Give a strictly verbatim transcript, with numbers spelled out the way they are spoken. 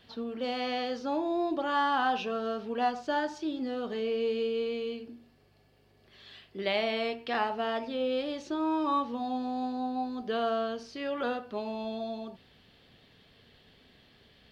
Sous les ombrages, vous l'assassinerez. Les cavaliers s'en vont de sur le pont.